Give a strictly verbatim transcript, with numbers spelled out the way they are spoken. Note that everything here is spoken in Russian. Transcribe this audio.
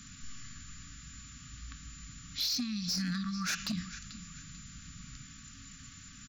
Все единорожки.